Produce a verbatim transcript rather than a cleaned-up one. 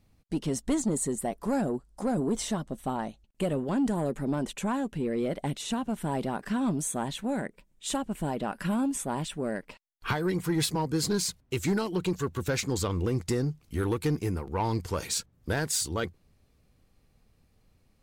Because businesses that grow, grow with Shopify. Get a one dollar per month trial period at shopify.com slash work. Shopify.com slash work. Hiring for your small business? If you're not looking for professionals on LinkedIn, you're looking in the wrong place. That's like